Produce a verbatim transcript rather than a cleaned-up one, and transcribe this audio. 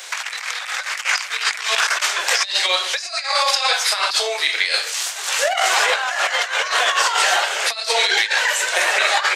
Ist nicht gut. Wisst ihr, was ich auch oft habe? Phantom vibriert. Phantom vibriert.